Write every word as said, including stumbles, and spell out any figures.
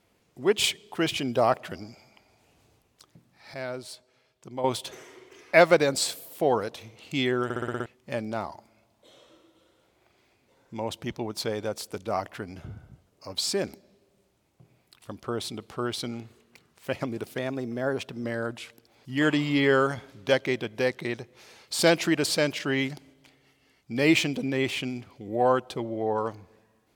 Which Christian doctrine has the most evidence for it here and now? Most people would say that's the doctrine of sin. From person to person, family to family, marriage to marriage, year to year, decade to decade, century to century, nation to nation, war to war,